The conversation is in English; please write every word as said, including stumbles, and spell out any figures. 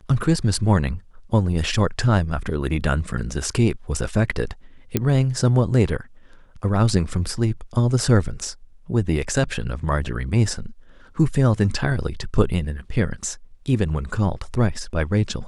On Christmas morning, only a short time after Lady Dunfern's escape was effected, it rang somewhat later, arousing from sleep all the servants, with the exception of Marjorie Mason, who failed entirely to put in an appearance, even when called thrice by Rachel.